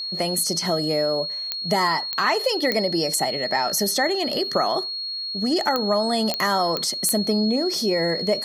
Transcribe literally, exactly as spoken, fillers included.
things to tell you that I think you're going to be excited about. So starting in April, we are rolling out something new here that